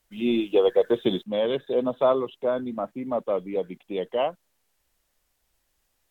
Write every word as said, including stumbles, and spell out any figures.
βγει για δεκατέσσερις μέρες, ένας άλλος κάνει μαθήματα διαδικτυακά